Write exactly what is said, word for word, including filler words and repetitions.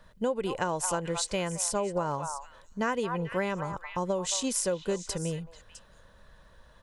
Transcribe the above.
Nobody else understands so well, not even Grandma, although she's so good to me.